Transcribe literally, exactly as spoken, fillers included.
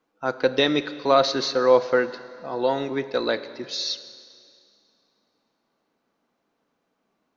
Academic classes are offered along with electives.